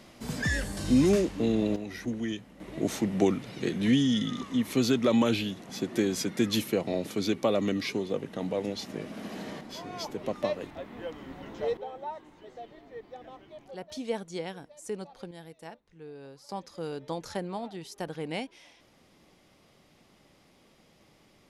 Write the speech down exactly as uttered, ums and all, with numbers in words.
Nous, on jouait au football. Et lui, il faisait de la magie. C'était, c'était différent. On ne faisait pas la même chose avec un ballon. C'était, c'était pas pareil. La Piverdière, c'est notre première étape, le centre d'entraînement du Stade Rennais.